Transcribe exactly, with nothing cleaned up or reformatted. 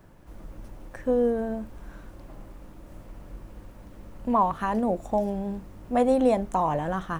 คือหมอคะหนูคงไม่ได้เรียนต่อแล้วล่ะค่ะ